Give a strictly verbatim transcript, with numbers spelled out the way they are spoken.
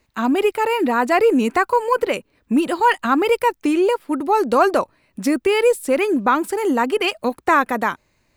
America ᱨᱮᱱ ᱨᱟᱡᱽᱟᱹᱨᱤ ᱱᱮᱛᱟ ᱠᱚ ᱢᱩᱫᱽᱨᱮ ᱢᱤᱫᱦᱚᱲ ᱟᱢᱮᱨᱤᱠᱟ ᱛᱤᱨᱞᱟᱹ ᱯᱷᱩᱴᱵᱚᱞ ᱫᱚᱞ ᱫᱚ ᱡᱟᱹᱛᱤᱭᱟᱹᱨᱤ ᱥᱮᱨᱮᱧ ᱵᱟᱝ ᱥᱮᱨᱮᱧ ᱞᱟᱹᱜᱤᱫ ᱮ ᱚᱠᱛᱟ ᱟᱠᱟᱫᱟ ᱾